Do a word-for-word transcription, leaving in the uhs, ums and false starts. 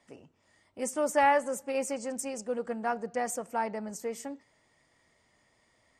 ISRO says the space agency is going to conduct the test of flight demonstration